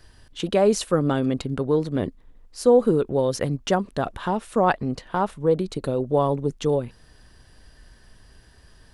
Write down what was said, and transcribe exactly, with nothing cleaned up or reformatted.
She gazed for a moment in bewilderment, saw who it was, and jumped up, half frightened, half ready to go wild with joy.